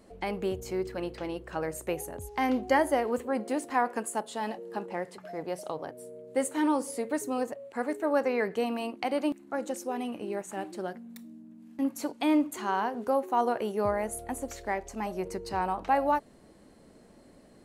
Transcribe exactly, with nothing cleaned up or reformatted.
and B two twenty twenty color spaces, and does it with reduced power consumption compared to previous OLEDs. This panel is super smooth, perfect for whether you're gaming, editing, or just wanting your setup to look. And to enter, go follow Ayorus and subscribe to my YouTube channel by watching